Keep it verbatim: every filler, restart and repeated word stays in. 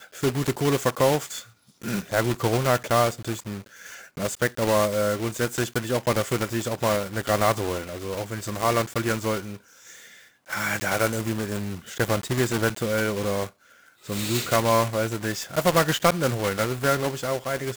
für gute Kohle verkauft. Ja gut, Corona, klar, ist natürlich ein, ein Aspekt, aber äh, grundsätzlich bin ich auch mal dafür, natürlich auch mal eine Granate holen. Also auch wenn ich so ein Haaland verlieren sollten, ja, da dann irgendwie mit dem Stefan Tigges eventuell oder so ein Newcomer, weiß ich nicht, einfach mal gestanden holen. Da wäre, glaube ich, auch einiges